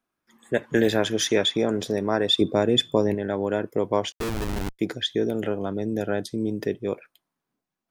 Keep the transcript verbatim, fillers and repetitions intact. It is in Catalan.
Les associacions de mares i pares poden elaborar propostes de modificació del Reglament de Règim Interior.